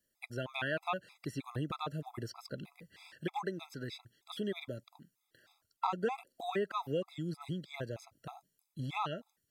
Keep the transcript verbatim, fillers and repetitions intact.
Exam आया था, किसी को नहीं पता था, वो डिस्कस कर लेंगे। रिपोर्टिंग कंसिडरेशन, सुनिए बात, अगर ओए का वर्क यूज नहीं किया जा सकता या